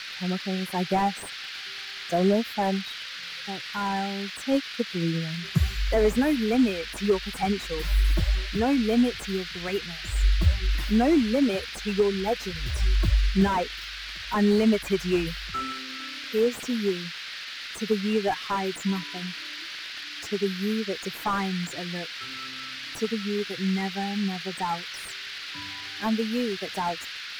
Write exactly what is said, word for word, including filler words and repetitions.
chemicals, I guess. Don't know French, but I'll take the blue one. There is no limit to your potential. No limit to your greatness. No limit to your legend. Nike, unlimited you. Here's to you, to the you that hides nothing, to the you that defines a look, to the you that never, never doubts, and the you that doubts